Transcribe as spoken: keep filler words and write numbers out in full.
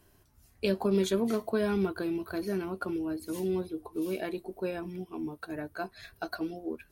Yakomeje avuga ko yahamagaye umukazana we akamubaza aho umwuzukuru we ari kuko yamuhamagaraga akamubura.